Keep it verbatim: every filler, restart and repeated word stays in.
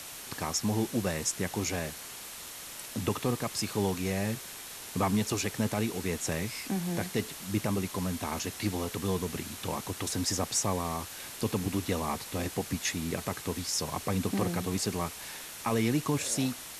odkaz mohl uvést, jakože doktorka psychologie vám něco řekne tady o věcech, mm-hmm. tak teď by tam byly komentáře, ty vole, to bylo dobrý, to jako to jsem si zapsala, toto budu dělat, to je popičí a tak to víš co. A paní doktorka mm. to vysvětla. Ale jelikož si